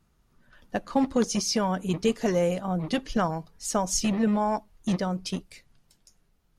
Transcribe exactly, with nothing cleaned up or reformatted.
La composition est décalée en deux plans sensiblement identiques.